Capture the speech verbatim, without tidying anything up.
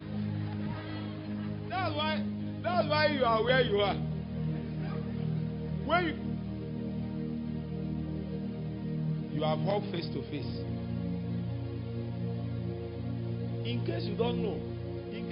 That's why, that's why you are where you are. When you, you have walked face to face. In case you don't know,